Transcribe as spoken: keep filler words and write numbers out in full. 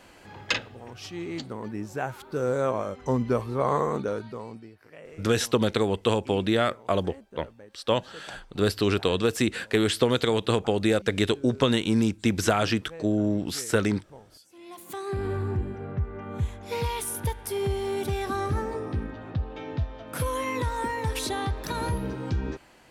dvesto metrov od toho pódia, alebo no, sto, dvesto už je to od veci, keď už sto metrov od toho pódia, tak je to úplne iný typ zážitku s celým.